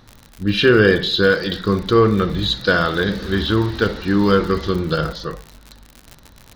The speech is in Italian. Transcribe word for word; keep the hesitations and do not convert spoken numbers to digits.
Viceversa, il contorno distale risulta più arrotondato.